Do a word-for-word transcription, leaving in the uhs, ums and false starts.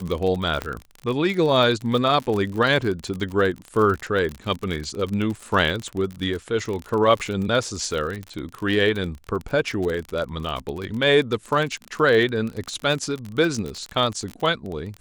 of the whole matter, the legalized monopoly granted to the great fur trade companies of New France with the official corruption necessary to create and perpetuate that monopoly made the French trade an expensive business. Consequently,